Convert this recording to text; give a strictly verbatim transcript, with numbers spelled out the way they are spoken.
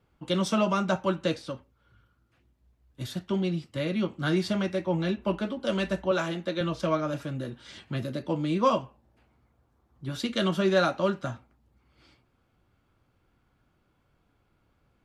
¿Por qué no se lo mandas por texto? Ese es tu ministerio. Nadie se mete con él. ¿Por qué tú te metes con la gente que no se van a defender? Métete conmigo. Yo sí que no soy de la torta.